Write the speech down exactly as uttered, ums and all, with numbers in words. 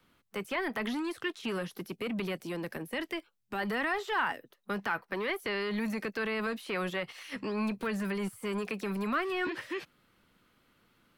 Татьяна также не исключила, что теперь билеты ее на концерты подорожают. Вот так, понимаете? Люди, которые вообще уже не пользовались никаким вниманием.